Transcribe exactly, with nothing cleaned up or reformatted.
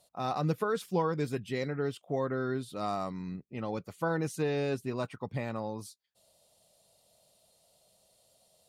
Uh, on the first floor, there's a janitor's quarters, um, you know, with the furnaces, the electrical panels.